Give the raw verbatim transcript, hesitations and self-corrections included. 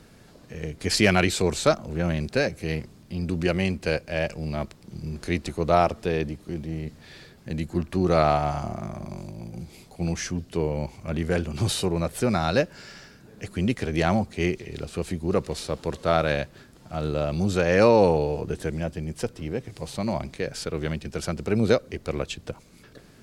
eh, che sia una risorsa, ovviamente, che indubbiamente è una, un critico d'arte di, di, e di cultura conosciuto a livello non solo nazionale, e quindi crediamo che la sua figura possa portare al museo determinate iniziative che possano anche essere ovviamente interessanti per il museo e per la città.